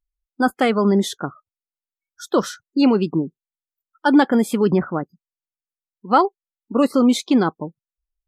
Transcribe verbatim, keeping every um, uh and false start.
Настаивал на мешках. Что ж, ему видней. Однако на сегодня хватит. Вал бросил мешки на пол.